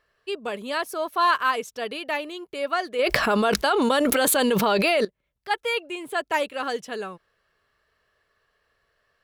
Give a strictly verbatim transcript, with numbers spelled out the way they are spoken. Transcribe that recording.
ई बढ़िया सोफा आ study dining table देखि हमर तँ मन प्रसन्न भऽ गेल। कतेक दिनसँ ताकि रहल छलहुँ।